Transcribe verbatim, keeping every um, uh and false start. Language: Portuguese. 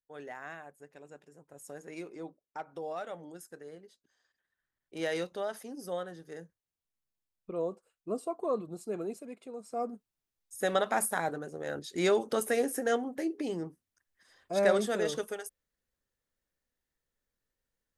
Molhados, aquelas apresentações aí. Eu, eu adoro a música deles. E aí eu tô afinzona de ver. Pronto. Lançou quando? No cinema? Nem sabia que tinha lançado. Semana passada, mais ou menos. E eu tô sem cinema um tempinho. Acho que a É, última vez que então. eu fui no